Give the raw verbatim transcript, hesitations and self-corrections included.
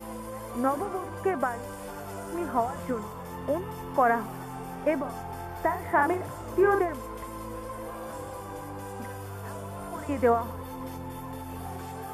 নববধূকে বাড়ি হওয়ার জন্য অনুরোধ করা হয় এবং তার স্বামীর আত্মীয়দের মধ্যে দেওয়া হয়।